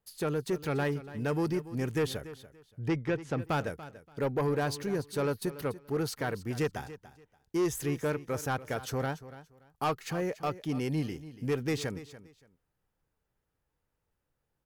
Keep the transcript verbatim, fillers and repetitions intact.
चलचित्रलाई नवोदित निर्देशक, दिग्गज सम्पादक र बहुराष्ट्रिय चलचित्र पुरस्कार विजेता ए श्रीकर प्रसादका छोरा अक्षय अक्किनेनीले निर्देशन